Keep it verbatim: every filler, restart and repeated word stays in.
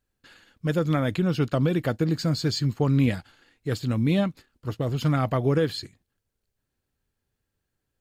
Μετά την ανακοίνωση ότι τα μέρη κατέληξαν σε συμφωνία. Η αστυνομία προσπαθούσε να απαγορεύσει